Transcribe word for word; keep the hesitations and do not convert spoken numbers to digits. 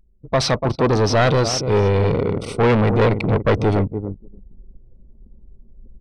passar por todas as áreas. É, foi uma ideia que meu pai teve